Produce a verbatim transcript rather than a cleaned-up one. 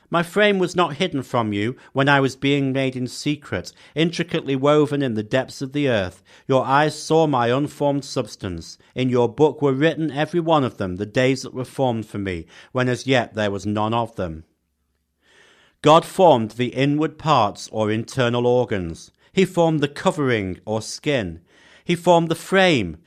My frame was not hidden from you when I was being made in secret, intricately woven in the depths of the earth. Your eyes saw my unformed substance. In your book were written, every one of them, the days that were formed for me, when as yet there was none of them. God formed the inward parts or internal organs. He formed the covering or skin. He formed the frame.